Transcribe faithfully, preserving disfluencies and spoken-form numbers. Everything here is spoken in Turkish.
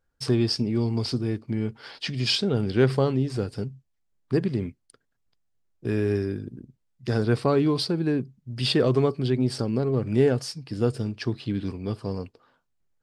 seviyesinin iyi olması da yetmiyor. Çünkü düşünsene hani refahın iyi zaten. Ne bileyim. eee, yani refah iyi olsa bile bir şey adım atmayacak insanlar var. Niye yatsın ki? Zaten çok iyi bir durumda falan.